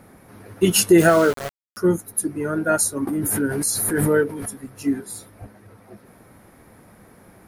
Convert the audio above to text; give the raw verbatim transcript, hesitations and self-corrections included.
Each day, however, proved to be under some influence favorable to the Jews.